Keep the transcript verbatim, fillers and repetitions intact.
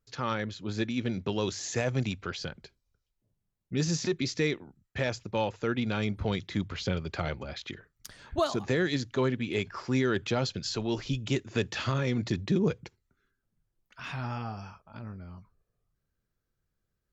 times was it even below seventy percent. Mississippi State passed the ball thirty-nine point two percent of the time last year. Well, so there is going to be a clear adjustment. So will he get the time to do it? Uh, I don't know.